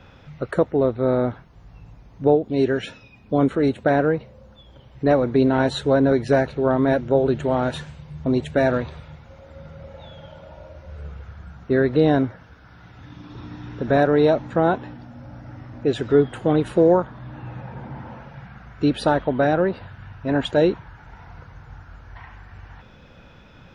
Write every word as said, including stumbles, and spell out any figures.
a couple of uh, voltmeters, one for each battery. And that would be nice, so I know exactly where I'm at voltage wise on each battery. Here again, the battery up front is a group twenty-four deep cycle battery, interstate.